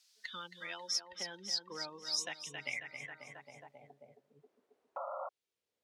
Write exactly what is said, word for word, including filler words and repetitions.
Conrail's Penns Grove Secondary.